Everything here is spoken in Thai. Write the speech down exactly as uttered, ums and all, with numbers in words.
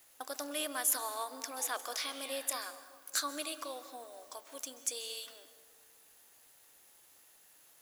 เราก็ต้องรีบมาซ้อมโทรศัพท์ก็แทบไม่ได้จับเขาไม่ได้โกหกก็พูดจริงๆ